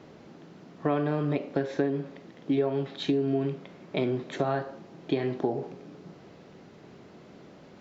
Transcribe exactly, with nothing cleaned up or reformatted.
Ronald MacPherson, Leong Chee Mun and Chua Thian Poh